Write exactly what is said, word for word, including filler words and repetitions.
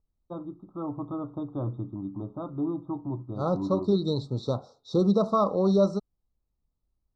Gittik ve o fotoğrafı tekrar çekindik mesela. Beni çok mutlu etti. Ha, çok ilginçmiş ya. Şey, bir defa o yazı